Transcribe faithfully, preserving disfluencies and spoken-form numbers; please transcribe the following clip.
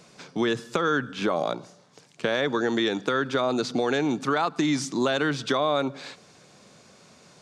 with Third John. Okay, we're going to be in Third John this morning. And throughout these letters, John